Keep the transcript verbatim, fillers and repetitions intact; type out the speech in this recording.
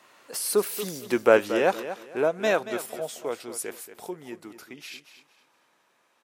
Sophie de Bavière, la mère de François-Joseph Ier d'Autriche,